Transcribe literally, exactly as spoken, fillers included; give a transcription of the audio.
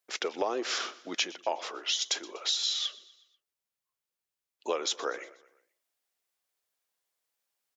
gift of life which it offers to us. Let us pray.